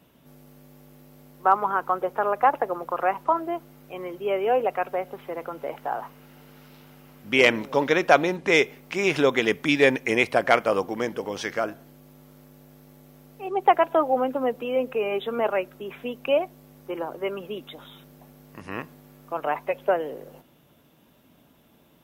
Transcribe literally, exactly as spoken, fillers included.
Vamos a contestar la carta como corresponde. En el día de hoy la carta esta será contestada. Bien, concretamente, ¿qué es lo que le piden en esta carta documento, concejal? En esta carta documento me piden que yo me rectifique de, lo, de mis dichos uh-huh. con respecto al,